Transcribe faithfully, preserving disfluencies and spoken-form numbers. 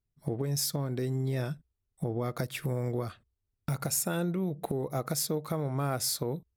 obw'ensonda ennya obwa kacungwa. Akasanduuko akasooka mu maaso